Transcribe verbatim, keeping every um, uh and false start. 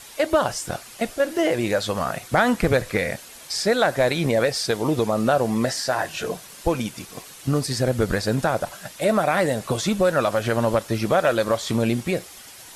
e basta, e perdevi casomai. Ma anche perché se la Carini avesse voluto mandare un messaggio politico non si sarebbe presentata. Emma Raiden così poi non la facevano partecipare alle prossime Olimpiadi.